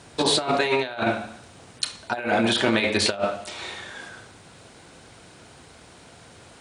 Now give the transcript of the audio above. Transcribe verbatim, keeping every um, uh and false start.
something, uh, I don't know, I'm just going to make this up.